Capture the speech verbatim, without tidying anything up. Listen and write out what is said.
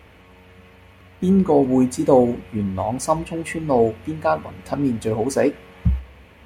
邊個會知道元朗深涌村路邊間雲吞麵最好食